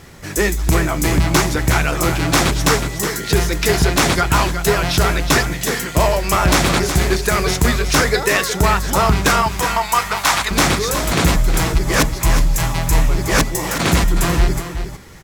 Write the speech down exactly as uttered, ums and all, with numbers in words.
And when I make moves, I got a hundred niggas with me, just in case a nigga out there trying to get me. All my niggas is down to squeeze the trigger, that's why I'm down for my motherfucking niggas.